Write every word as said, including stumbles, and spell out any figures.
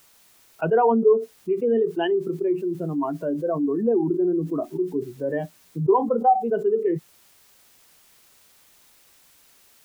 ಅದರ ಒಂದು ನಿಟ್ಟಿನಲ್ಲಿ ಪ್ಲಾನಿಂಗ್ ಪ್ರಿಪರೇಷನ್ಸ್ ಅನ್ನು ಮಾಡ್ತಾ ಇದ್ದಾರೆ. ಒಂದು ಒಳ್ಳೆ ಹುಡುಗನನ್ನು ಕೂಡ ಹುಡುಕೋತಿದ್ದಾರೆ. ದ್ರೋಣ್ ಪ್ರತಾಪ್ ಈಗ ಸದ್ಯಕ್ಕೆ